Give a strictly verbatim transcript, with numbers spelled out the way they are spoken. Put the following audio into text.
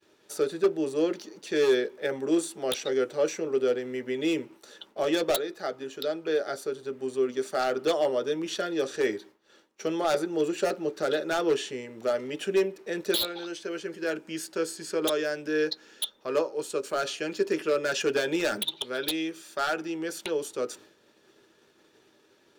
اساتید بزرگ که امروز ما شاگردهاشون رو داریم میبینیم، آیا برای تبدیل شدن به اساتید بزرگ فردا آماده میشن یا خیر؟ چون ما از این موضوع شاید مطلع نباشیم و میتونیم انتظار نداشته باشیم که در بیست تا سی سال آینده حالا استاد فرشیان که تکرار نشدنی هن، ولی فردی مثل استاد